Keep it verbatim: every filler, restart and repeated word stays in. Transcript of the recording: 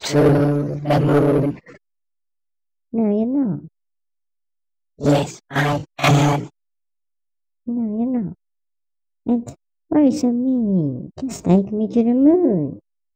to the moon. No, you're not. Yes, I am. No, you're not. And why are you so mean? Just take me to the moon.